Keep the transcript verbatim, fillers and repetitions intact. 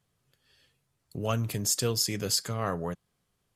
One can still see the scar where